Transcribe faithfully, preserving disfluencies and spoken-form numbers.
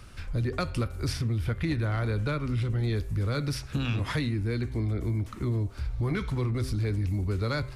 اللي أطلق اسم الفقيدة على دار الجمعيات برادس، نحيي ذلك ونكبر مثل هذه المبادرات.